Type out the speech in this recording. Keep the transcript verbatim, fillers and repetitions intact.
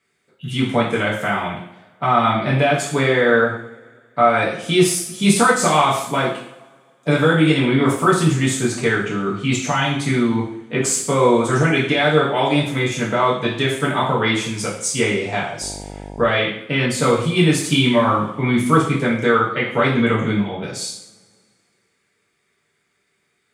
viewpoint that I found. Um, and that's where uh, he's, he starts off, like, at the very beginning, when we were first introduced to his character, he's trying to expose, or trying to gather up all the information about the different operations that the C I A has, right? And so he and his team are, when we first meet them, they're like right in the middle of doing all this.